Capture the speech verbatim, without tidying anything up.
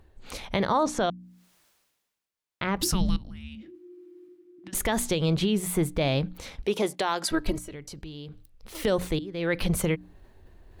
And also, absolutely disgusting in Jesus' day because dogs were considered to be filthy. They were considered